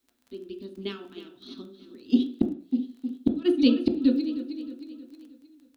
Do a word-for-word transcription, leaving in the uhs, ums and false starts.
because now I am hungry. What a state.